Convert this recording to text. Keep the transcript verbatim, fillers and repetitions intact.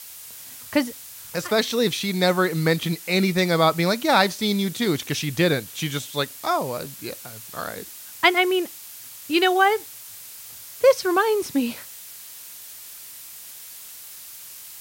Because... Especially if she never mentioned anything about being like, yeah, I've seen you too. Because she didn't. She just like, oh, uh, yeah, all right. And I mean, you know what? This reminds me.